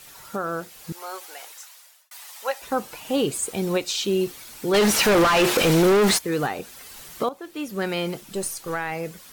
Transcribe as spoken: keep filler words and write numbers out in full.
her movement, with her pace in which she lives her life and moves through life. Both of these women describe